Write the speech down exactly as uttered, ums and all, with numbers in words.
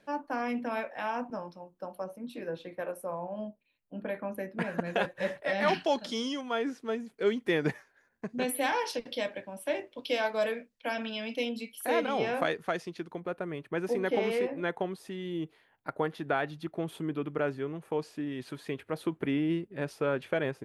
Ah, tá. Então, é... ah, não, então, então faz sentido. Achei que era só um, um preconceito mesmo. Mas, é, é, É, é um é- pouquinho, mas, mas eu entendo. mas você acha que é preconceito? Porque agora, pra mim, eu entendi que É, não, seria faz, faz sentido completamente. Mas assim, não é como se, não porque. é como se a quantidade de consumidor do Brasil não fosse suficiente para suprir essa diferença,